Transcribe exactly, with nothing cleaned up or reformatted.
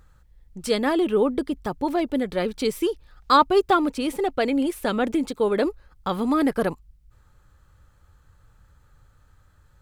జనాలు రోడ్డుకి తప్పు వైపున డ్రైవ్ చేసి, ఆపై తాము చేసిన పనిని సమర్థించుకోవడం అవమానకరం.